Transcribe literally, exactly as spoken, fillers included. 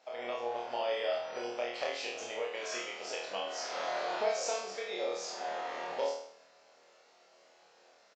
Having another one of my uh, little vacations, and you weren't going to see me for six months. Where's Sam's videos? What's